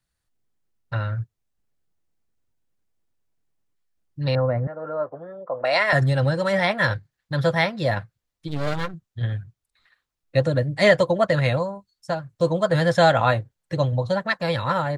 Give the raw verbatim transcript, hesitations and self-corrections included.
À, mèo bạn nó tôi đưa cũng còn bé, hình như là mới có mấy tháng à, năm sáu tháng gì à, chứ nhiều lắm. Ừ. Kiểu tôi định ấy là tôi cũng có tìm hiểu, sao tôi cũng có tìm hiểu sơ sơ rồi, tôi còn một số thắc mắc nhỏ nhỏ thôi,